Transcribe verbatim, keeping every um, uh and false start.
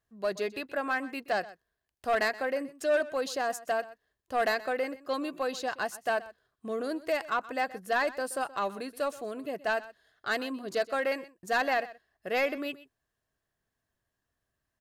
बजेटी प्रमाण दितात. थोड्या कडेन चड पयशे आसतात, थोड्या कडेन कमी पयशे आसतात म्हणून ते आपल्याक जाय तसो आवडीचो फोन घेतात आनी म्हजे कडेन जाल्यार रेडमी